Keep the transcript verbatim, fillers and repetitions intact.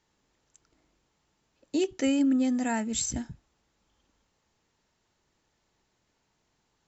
и ты мне нравишься